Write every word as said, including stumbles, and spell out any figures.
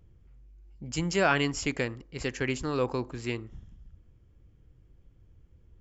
Ginger onions chicken is a traditional local cuisine.